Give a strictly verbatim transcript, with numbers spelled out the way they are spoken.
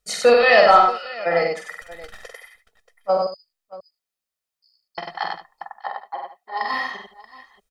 Şöyle ben böyle tık böyle tık falan.